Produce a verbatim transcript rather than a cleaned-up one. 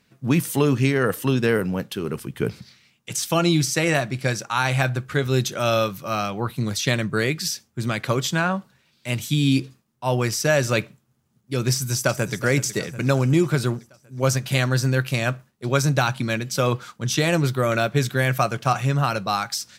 We flew here or flew there and went to it if we could. It's funny you say that because I have the privilege of uh, working with Shannon Briggs, who's my coach now. And he always says, like, yo, this is the stuff that the greats did. But no one knew because there wasn't cameras in their camp. It wasn't documented. So when Shannon was growing up, his grandfather taught him how to box.